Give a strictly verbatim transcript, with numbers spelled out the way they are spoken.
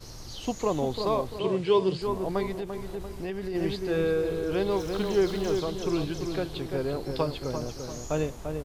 Supra'nın olsa turuncu alırsın ama gidip ne bileyim işte Renault Clio'ya biniyorsan turuncu dikkat çeker ya, utanç kaynağı. Hani hani